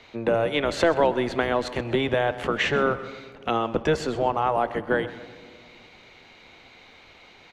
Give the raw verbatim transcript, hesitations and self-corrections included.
And, uh, you know, several of these males can be that for sure, um, but this is one I like a great